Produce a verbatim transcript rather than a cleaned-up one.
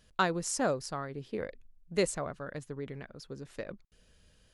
I was so sorry to hear it. This, however, as the reader knows, was a fib.